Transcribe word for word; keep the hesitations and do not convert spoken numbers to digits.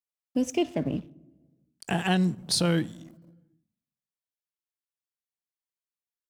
It was good for me. And so